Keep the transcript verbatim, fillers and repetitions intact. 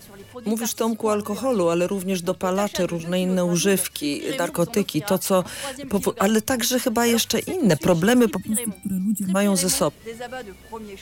Mówisz, Tomku, o alkoholu, ale również dopalacze, różne inne używki, narkotyki, to co, ale także chyba jeszcze inne problemy, które ludzie mają ze sobą.